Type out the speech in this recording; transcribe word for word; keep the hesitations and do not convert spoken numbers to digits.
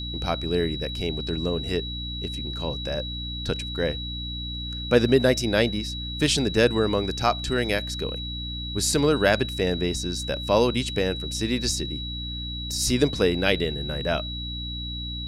popularity that came with their lone hit, if you can call it that, Touch of Grey. By the mid nineteen nineties, Fish and the Dead were among the top touring acts going, with similar rabid fan bases that followed each band from city to city to see them play night in and night out.